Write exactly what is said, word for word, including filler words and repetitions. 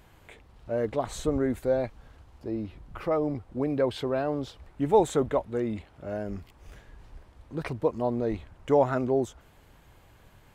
uh, glass sunroof there, the chrome window surrounds. You've also got the um, little button on the door handles.